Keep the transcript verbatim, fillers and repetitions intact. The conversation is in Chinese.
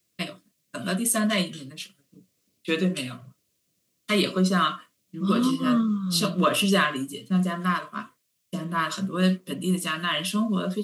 没有，等到第三代移民的时候绝对没有了。他也会像如果是像、哦、我是这样理解，像加拿大的话，加拿大很多本地的加拿大人生活的非